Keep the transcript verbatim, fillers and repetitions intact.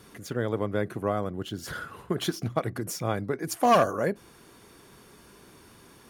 considering I live on Vancouver Island, which is which is not a good sign, but it's far, right?